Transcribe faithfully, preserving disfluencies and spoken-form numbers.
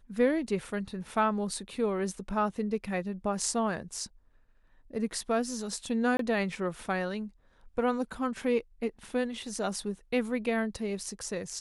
Very different and far more secure is the path indicated by science. It exposes us to no danger of failing, but on the contrary, it furnishes us with every guarantee of success.